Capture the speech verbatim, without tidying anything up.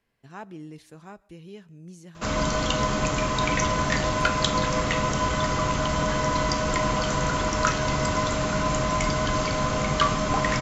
Il les fera périr misérablement.